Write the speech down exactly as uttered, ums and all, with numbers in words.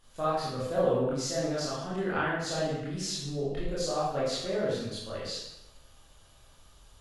Fox of Othello will be sending us a hundred iron-sided beasts who will pick us off like sparrows in this place.